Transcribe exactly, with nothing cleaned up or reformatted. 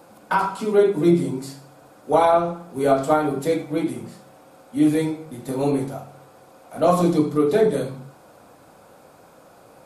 accurate readings while we are trying to take readings using the thermometer, and also to protect them